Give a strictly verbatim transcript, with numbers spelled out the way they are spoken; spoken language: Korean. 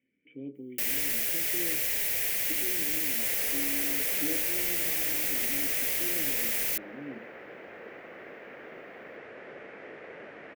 좋아 보이지만 사실 지금은 그 기업 상황이 많이 집중되는 거기 때문에